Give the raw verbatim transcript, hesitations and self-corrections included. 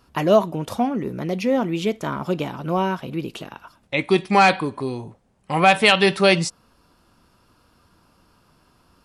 Alors Gontran, le manager, lui jette un regard noir et lui déclare « Écoute-moi, Coco, on va faire de toi une